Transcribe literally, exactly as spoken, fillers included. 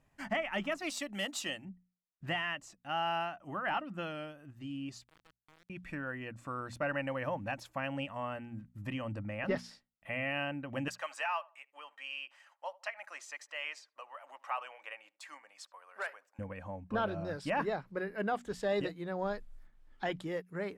Hey, I guess I should mention that uh, we're out of the the period for Spider-Man No Way Home. That's finally on video on demand. Yes. And when this comes out, it will be, well, technically six days, but we're, we probably won't get any too many spoilers right. with No Way Home. But, Not in uh, this. Yeah. But yeah, but enough to say yeah. that, you know what? I get, great.